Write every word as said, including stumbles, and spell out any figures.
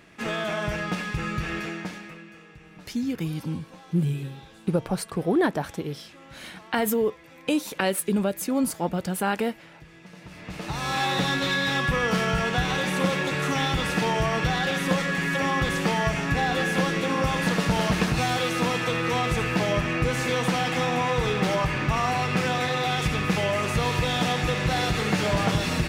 Pi reden? Nee, über Post-Corona dachte ich. Also, ich als Innovationsroboter sage,